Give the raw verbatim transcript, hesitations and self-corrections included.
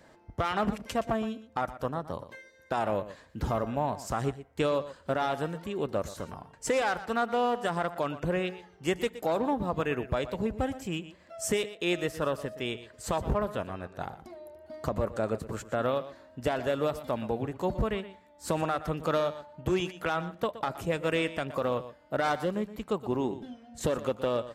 ପ୍ରାଣଭିକ୍ଷା ପାଇଁ ଆର୍ତ୍ତନାଦ। ତାର ଧର୍ମ, ସାହିତ୍ୟ, ରାଜନୀତି ଓ ଦର୍ଶନ। ସେ ଆର୍ତ୍ତନାଦ ଯାହାର କଣ୍ଠରେ ଯେତେ କରୁଣ ଭାବରେ ରୂପାୟିତ ହୋଇପାରିଛି, ସେ ଏ ଦେଶର ସେତେ ସଫଳ ଜନନେତା। ଖବରକାଗଜ ପୃଷ୍ଠାର ଜାଲଜାଲୁଆ ସ୍ତମ୍ଭଗୁଡ଼ିକ ଉପରେ ସୋମନାଥଙ୍କର ଦୁଇ କ୍ଳାନ୍ତ ଆଖି ଆଗରେ ତାଙ୍କର ରାଜନୈତିକ ଗୁରୁ ସ୍ୱର୍ଗତ